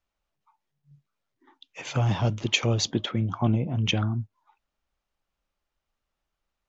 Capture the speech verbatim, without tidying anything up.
If I had the choice between honey and jam.